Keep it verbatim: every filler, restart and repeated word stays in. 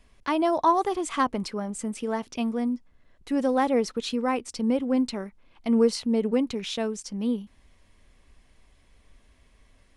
I know all that has happened to him since he left England, through the letters which he writes to Midwinter, and which Midwinter shows to me.